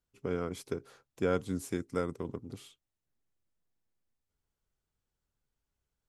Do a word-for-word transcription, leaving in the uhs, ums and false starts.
veya işte diğer cinsiyetlerde olabilir.